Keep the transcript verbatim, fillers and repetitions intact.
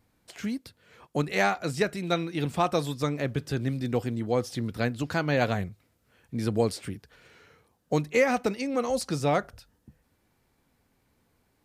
Street und er, sie hat ihn dann, ihren Vater sozusagen, ey, bitte nimm den doch in die Wall Street mit rein. So kam er ja rein, in diese Wall Street. Und er hat dann irgendwann ausgesagt,